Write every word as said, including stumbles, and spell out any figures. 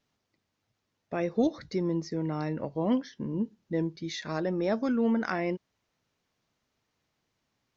Bei hochdimensionalen Orangen nimmt die Schale mehr Volumen ein.